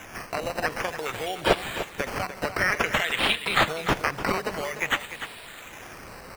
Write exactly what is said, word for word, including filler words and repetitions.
A lot of trouble at home. The, the parents are trying to keep these homes and pay the mortgage.